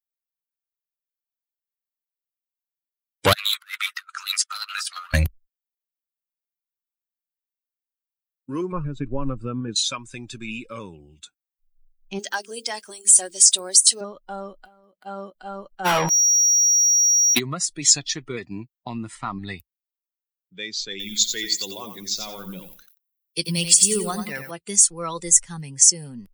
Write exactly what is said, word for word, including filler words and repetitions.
Why didn't you maybe do a clean spell this morning? Rumor has it one of them is something to be old. And ugly ducklings, so the store's to oh oh oh oh oh oh. You must be such a burden on the family. They say you space the long and sour milk. It makes you wonder what this world is coming soon.